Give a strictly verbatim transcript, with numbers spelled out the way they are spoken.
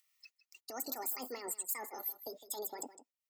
Jaws controller five miles south of the Chinese border.